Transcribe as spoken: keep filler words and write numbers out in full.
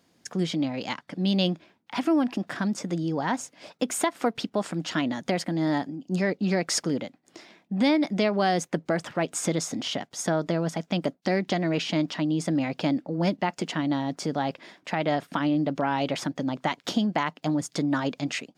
Exclusionary Act, meaning everyone can come to the U S except for people from China. There's gonna you're you're excluded. Then there was the birthright citizenship. So there was, I think, a third generation Chinese American went back to China to like try to find a bride or something like that, came back and was denied entry.